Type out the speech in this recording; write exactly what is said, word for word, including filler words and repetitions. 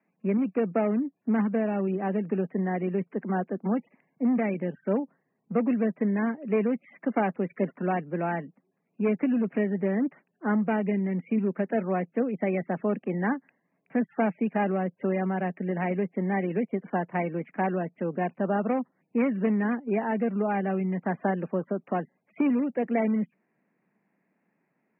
የሚገባውን ማህበራዊ አገልግሎትና ሌሎች ጥቅማ ጥቅሞች እንዳይደርሰው በጉልበትና ሌሎች ክፋቶች ከልክሏል ብለዋል። የክልሉ ፕሬዝዳንት አምባገነን ሲሉ ከጠሯቸው ኢሳያስ አፈወርቂና ተስፋፊ ካሏቸው የአማራ ክልል ኃይሎችና ሌሎች የጥፋት ኃይሎች ካሏቸው ጋር ተባብሮ የህዝብና የአገር ሉዓላዊነት አሳልፎ ሰጥቷል ሲሉ ጠቅላይ ሚኒስትር